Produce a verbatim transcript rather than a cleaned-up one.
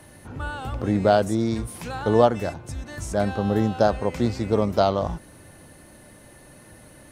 pribadi, keluarga, dan pemerintah Provinsi Gorontalo